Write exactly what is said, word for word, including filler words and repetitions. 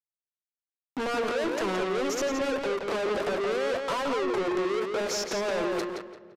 Margarita recently opened a new Aloo Gobi restaurant.